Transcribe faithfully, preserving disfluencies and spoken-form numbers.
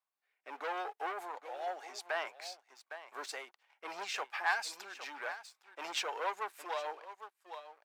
and go over all his banks. Verse eight, and he shall pass through Judah, and he shall overflow